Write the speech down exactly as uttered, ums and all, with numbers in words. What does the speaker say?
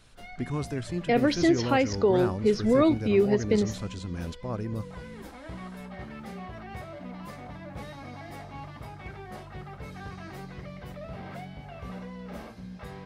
Because there seem to Ever be since high school, his worldview has been such as a man's body must